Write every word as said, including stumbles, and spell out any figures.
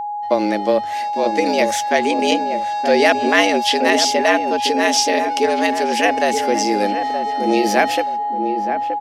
Bo po tym jak spalili, to ja mając trzynaście lat, po trzynaście kilometrów żebrać chodziłem. Mi zawsze, mi zawsze